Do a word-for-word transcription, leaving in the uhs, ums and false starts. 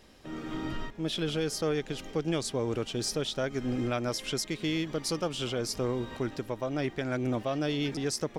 Myślę, że jest to jakaś podniosła uroczystość, tak, dla nas wszystkich i bardzo dobrze, że jest to kultywowane i pielęgnowane i jest to